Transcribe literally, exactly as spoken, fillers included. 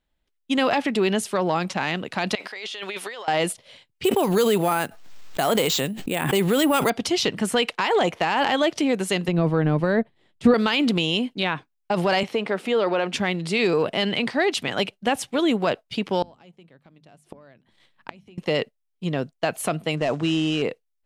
you know, after doing this for a long time, like content creation, we've realized people really want validation. Yeah. They really want repetition. Cause like, I like that. I like to hear the same thing over and over to remind me yeah. of what I think or feel or what I'm trying to do, and encouragement. Like that's really what people I think are coming to us for. And I think that, you know, that's something that we